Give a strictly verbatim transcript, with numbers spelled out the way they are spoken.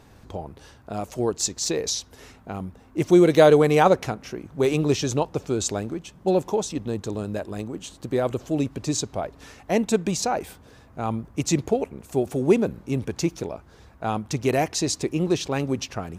upon uh, for its success. Um, if we were to go to any other country where English is not the first language, well, of course you'd need to learn that language to be able to fully participate and to be safe. Um, it's important for, for women in particular um, to get access to English language training